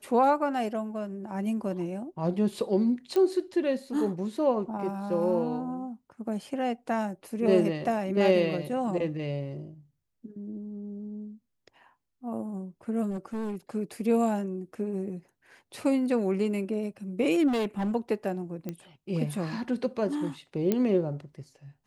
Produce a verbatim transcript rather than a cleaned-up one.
좋아하거나 이런 건 아닌 거네요. 아주 스- 엄청 스트레스고 무서웠겠죠. 아, 그걸 싫어했다, 네네, 두려워했다, 이 말인 네, 거죠? 네네. 음, 어, 그러면 그, 그 두려워한 그 초인종 울리는 게 그 매일매일 반복됐다는 거죠. 예, 그죠? 하루도 빠짐없이 매일매일 반복됐어요.